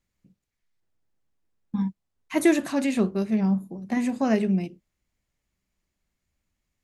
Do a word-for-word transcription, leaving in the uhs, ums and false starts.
嗯，他就是靠这首歌非常火，但是后来就没。